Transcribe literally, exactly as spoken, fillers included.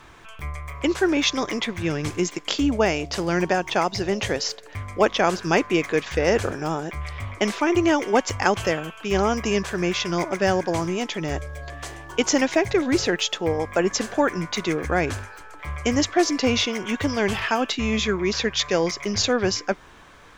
Informational interviewing is the key way to learn about jobs of interest, what jobs might be a good fit or not, and finding out what's out there beyond the informational available on the internet. It's an effective research tool, but it's important to do it right. In this presentation, you can learn how to use your research skills in service of